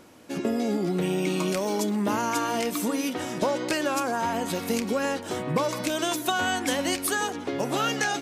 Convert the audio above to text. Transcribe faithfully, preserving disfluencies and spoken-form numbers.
Ooh, me, oh my, if we open our eyes, I think we're both gonna find that it's a, a wonderful